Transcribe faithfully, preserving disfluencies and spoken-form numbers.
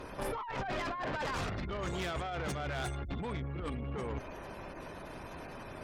Soy Doña Bárbara. Doña Bárbara, muy pronto.